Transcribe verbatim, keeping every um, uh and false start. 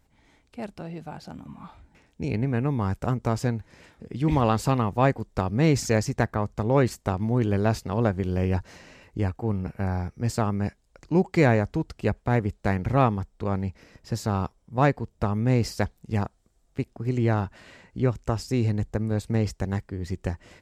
kertoi hyvää sanomaa. Niin, nimenomaan, että antaa sen Jumalan sanan vaikuttaa meissä ja sitä kautta loistaa muille läsnä oleville. Ja, ja kun ää, me saamme lukea ja tutkia päivittäin Raamattua, niin se saa vaikuttaa meissä ja pikkuhiljaa johtaa siihen, että myös meistä näkyy sitä